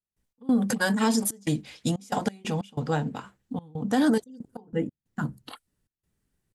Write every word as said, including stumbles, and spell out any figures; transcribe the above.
嗯，可能他是自己营销的一种手段吧。嗯，但是呢，就是对我的影响。